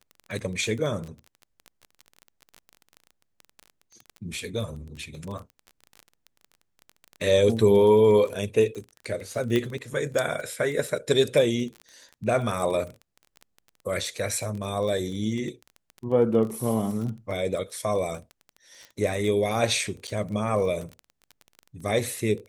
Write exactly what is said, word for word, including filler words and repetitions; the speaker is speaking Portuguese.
Aí estamos chegando. Estamos chegando, estamos chegando lá. É, eu tô. a inte- Quero saber como é que vai dar, sair essa treta aí da mala. Eu acho que essa mala aí Vai dar o que falar, né? vai dar o que falar. E aí eu acho que a mala vai ser